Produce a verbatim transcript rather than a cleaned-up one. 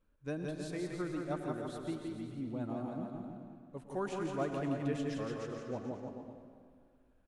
Then, to save her the effort of speaking, he went on, "Of course you'd like him discharged at once."